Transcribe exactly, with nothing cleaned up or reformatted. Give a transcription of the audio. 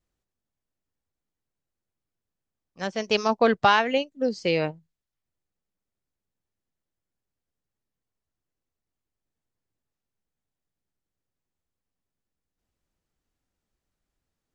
Nos sentimos culpables inclusive.